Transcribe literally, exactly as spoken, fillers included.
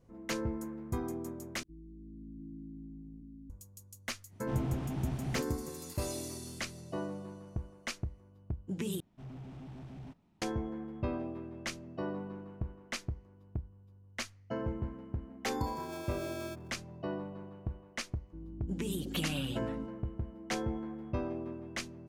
B. B game.